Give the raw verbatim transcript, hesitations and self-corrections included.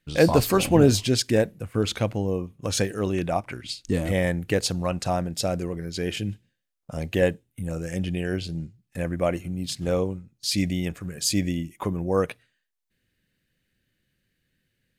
And the first one is just get the first couple of, let's say, early adopters, yeah. and get some runtime inside the organization. Uh, get you know the engineers and, and everybody who needs to know, see the information, see the equipment work.